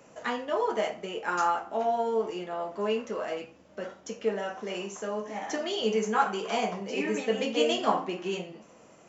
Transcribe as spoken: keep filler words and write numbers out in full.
I know that they are all you know going to a particular place so to me it is not the end it is the beginning of begin